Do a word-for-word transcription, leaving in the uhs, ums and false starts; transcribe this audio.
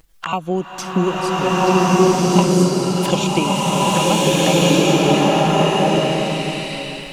Avotur. Das verstehe ich.